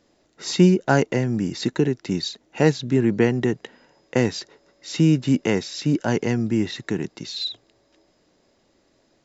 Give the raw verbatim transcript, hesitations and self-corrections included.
C I M B Securities has been rebranded as C G S C I M B Securities